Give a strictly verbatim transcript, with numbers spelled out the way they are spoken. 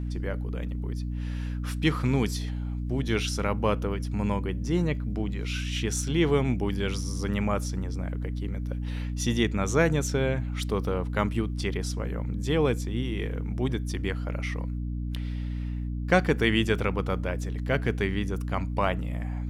тебя куда-нибудь впихнуть. Будешь зарабатывать много денег, будешь счастливым, будешь заниматься, не знаю, какими-то... Сидеть на заднице, что-то в компьютере своем делать, и будет тебе хорошо. Как это видит работодатель? Как это видит компания?